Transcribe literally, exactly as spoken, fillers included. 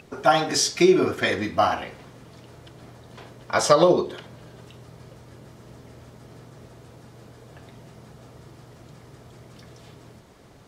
Thanksgiving for everybody. A salute.